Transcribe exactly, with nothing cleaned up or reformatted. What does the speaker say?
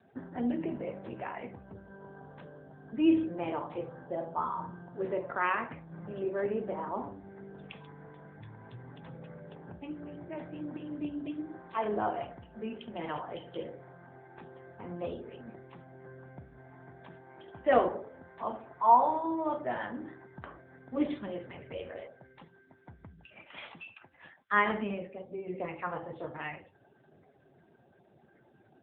And look at this, you guys. This metal is the bomb. With a crack in Liberty Bell. Ding, ding, ding, ding, ding, ding. I love it. This metal is just amazing. So, of all of them, which one is my favorite? I don't think it's gonna, this is going to come as a surprise.